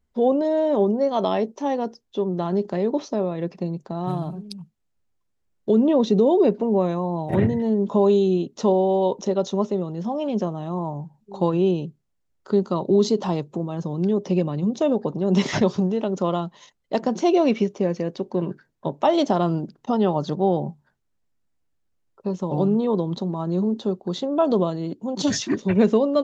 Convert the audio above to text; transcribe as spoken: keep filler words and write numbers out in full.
저는 언니가 나이 차이가 좀 나니까, 일곱 살과 이렇게 되니까, 음, 언니 옷이 너무 예쁜 거예요. 언니는 거의, 저, 제가 중학생이면 언니 성인이잖아요. 음, 거의. 그러니까 옷이 다 예쁘고 말해서 언니 옷 되게 많이 훔쳐입었거든요. 근데 그 언니랑 저랑 약간 체격이 비슷해요. 제가 조금, 어, 빨리 자란 편이어가지고. 그래서 어, 언니 옷 엄청 많이 훔쳐입고, 신발도 많이 훔쳐입고, 그래서 혼났,